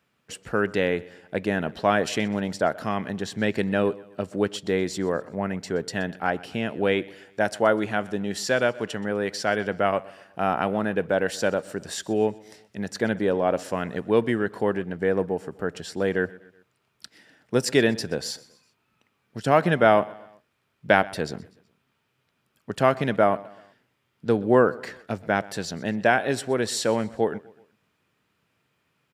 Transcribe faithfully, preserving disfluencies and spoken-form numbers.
per day. Again, apply at Shane Winnings dot com and just make a note of which days you are wanting to attend. I can't wait. That's why we have the new setup, which I'm really excited about. Uh, I wanted a better setup for the school, and it's going to be a lot of fun. It will be recorded and available for purchase later. Let's get into this. We're talking about baptism. We're talking about the work of baptism, and that is what is so important